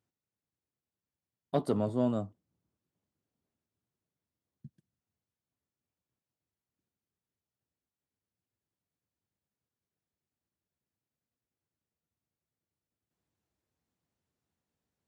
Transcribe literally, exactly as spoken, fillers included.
哦，怎么说呢？